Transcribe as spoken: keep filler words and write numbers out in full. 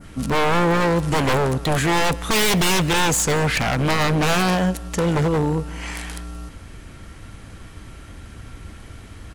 bord de l'eau, toujours près des vaisseaux, charmant matelot.